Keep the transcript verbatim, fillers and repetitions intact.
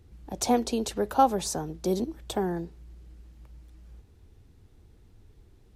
attempting to recover some didn't return.